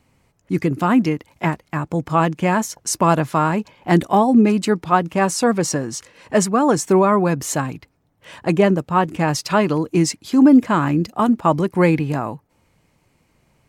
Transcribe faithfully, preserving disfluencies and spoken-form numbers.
You can find it at Apple Podcasts, Spotify, and all major podcast services, as well as through our website. Again, the podcast title is Humankind on Public Radio.